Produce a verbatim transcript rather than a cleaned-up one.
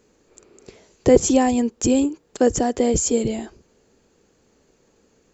татьянин день двадцатая серия